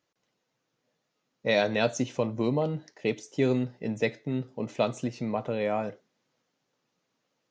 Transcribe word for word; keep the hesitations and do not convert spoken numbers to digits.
Er ernährt sich von Würmern, Krebstieren, Insekten und pflanzlichem Material.